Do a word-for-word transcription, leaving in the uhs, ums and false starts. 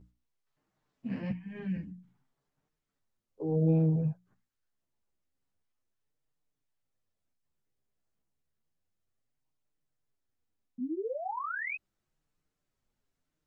음. 오.